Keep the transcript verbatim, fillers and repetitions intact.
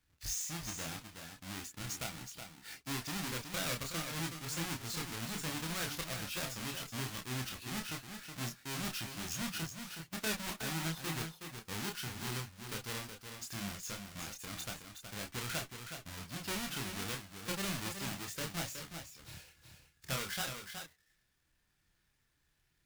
всегда есть наставница. И эти люди, как правило, поскольку они достигают высокой эрудиции, они понимают, что обучаться лучше, нужно у лучших и лучших, у лучших из лучших, и поэтому они находят лучших в деле, в котором стремятся мастером стать. Первый шаг, первый шаг, найдите лучших в деле, в котором вы стремитесь стать мастером. Второй шаг, второй шаг.